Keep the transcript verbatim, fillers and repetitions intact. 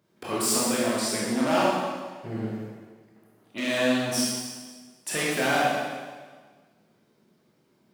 post something I was thinking about, mm-hmm. and take that